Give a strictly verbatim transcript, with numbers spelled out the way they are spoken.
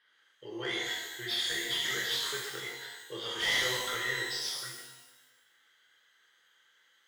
A waif whose face dressed quickly was of a short coherence type.